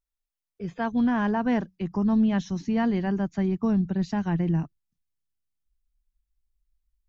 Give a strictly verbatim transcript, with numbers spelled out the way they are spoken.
Ezaguna, halaber, ekonomia sozial eraldatzaileko enpresa garela.